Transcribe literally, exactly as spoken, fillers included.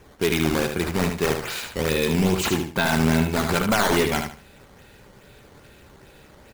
per il presidente eh, Nursultan Nazarbayev.